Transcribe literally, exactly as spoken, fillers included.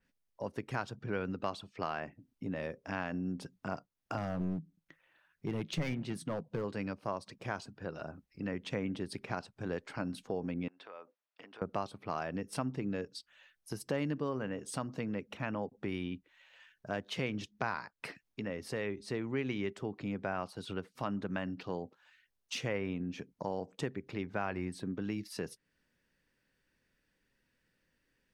of the caterpillar and the butterfly, you know, and, uh, um, you know, change is not building a faster caterpillar. You know, change is a caterpillar transforming into a into a butterfly, and it's something that's sustainable, and it's something that cannot be uh, changed back. You know, so so really, you're talking about a sort of fundamental change of typically values and belief systems.